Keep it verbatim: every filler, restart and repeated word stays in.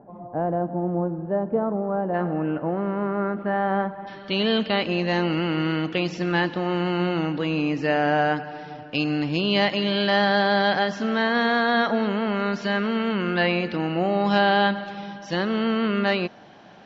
ألكم الذكر وله الأنثى تلك إذا قسمة ضيزى إن هي إلا أسماء سميتموها سميتموها